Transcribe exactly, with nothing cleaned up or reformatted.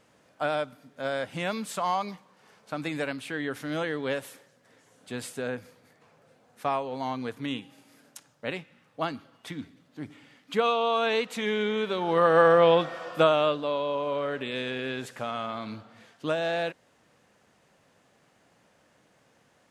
a, a hymn, song, something that I'm sure you're familiar with. Just uh, follow along with me. Ready? One, two, three. Joy to the world, the Lord is come. Let